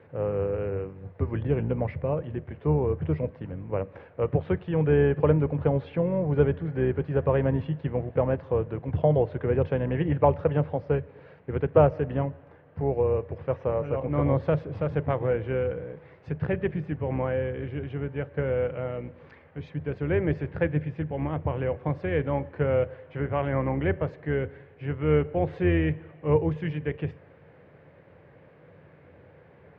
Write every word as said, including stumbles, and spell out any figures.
Euh, je peux vous le dire, il ne mange pas, il est plutôt, euh, plutôt gentil même. Voilà. Euh, pour ceux qui ont des problèmes de compréhension, vous avez tous des petits appareils magnifiques qui vont vous permettre de comprendre ce que va dire China Miéville. Il parle très bien français, mais peut-être pas assez bien pour, euh, pour faire sa, sa conférence. Non, non, ça, ça c'est pas vrai. C'est très difficile pour moi. Et je, je veux dire que euh, je suis désolé, mais c'est très difficile pour moi à parler en français. Et donc, euh, je vais parler en anglais parce que je veux penser euh, au sujet des questions.